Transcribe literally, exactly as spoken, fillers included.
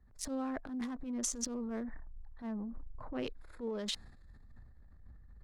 So our unhappiness is over. I'm quite foolish.